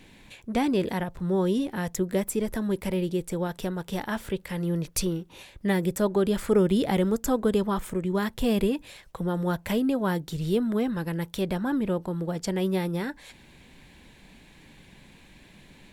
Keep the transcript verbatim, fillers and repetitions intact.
Daniel Arap Moi atungatire ta muikariri giti wa kiama kia African Unity na agitongoria bururi ari mutongoria wa bururi wa keri kuma mwaka-ini wa ngiri imwe magana kenda ma mirongo mugwanja na inyanya